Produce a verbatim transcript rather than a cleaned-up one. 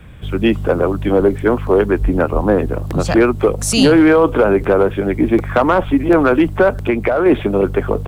Su lista en la última elección fue Bettina Romero, ¿no es cierto? Sí. Y hoy veo otras declaraciones que dicen que jamás iría a una lista que encabece uno del P J.